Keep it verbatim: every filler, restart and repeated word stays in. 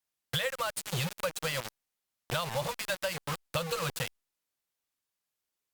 Blade మార్చి ఎందుకు మర్చిపోయావు? నా మొహం మీదంతా ఇప్పుడు దద్దులు వచ్చాయి.